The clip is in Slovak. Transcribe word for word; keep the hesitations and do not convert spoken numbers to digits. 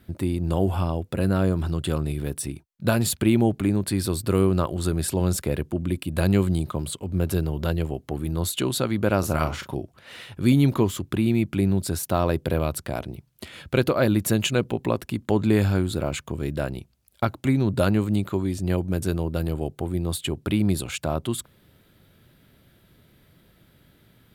know-how, prenájom hnutelných vecí. Daň z príjmov plynúcich zo zdrojov na území Slovenskej republiky daňovníkom s obmedzenou daňovou povinnosťou sa vyberá zrážkou. Výnimkou sú príjmy plynúce stálej prevádzkárni. Preto aj licenčné poplatky podliehajú zrážkovej dani. Ak plynú daňovníkovi s neobmedzenou daňovou povinnosťou príjmy zo štátu,